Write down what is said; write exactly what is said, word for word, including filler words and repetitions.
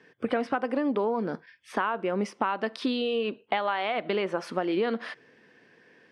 Porque é uma espada grandona, sabe? É uma espada que ela é, beleza, aço valeriano.